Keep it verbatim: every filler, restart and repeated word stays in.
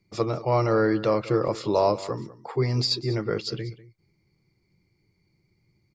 of an honorary Doctor of Law from Queen's University.